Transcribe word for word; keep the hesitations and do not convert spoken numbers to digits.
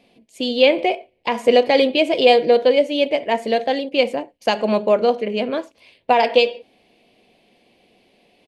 siguiente hacer la otra limpieza y el otro día siguiente hacer la otra limpieza, o sea, como por dos, tres días más, para que